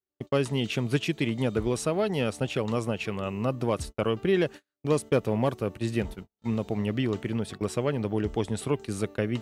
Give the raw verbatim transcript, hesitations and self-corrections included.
не позднее, чем за четыре дня до голосования. Сначала назначено на двадцать второе апреля. двадцать пятого марта президент, напомню, объявил о переносе голосования на более поздний срок из-за ковид